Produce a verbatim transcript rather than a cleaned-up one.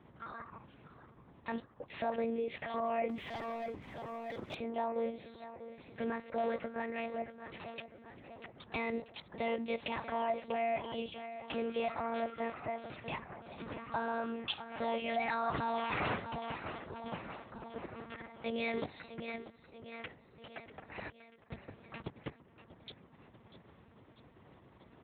I'm selling these cards, cards, cards, ten dollars. You must go with the fundraiser. And they're discount cards where you can get all of them. Yeah. Um, so you're all power. Again, again, again, again, again.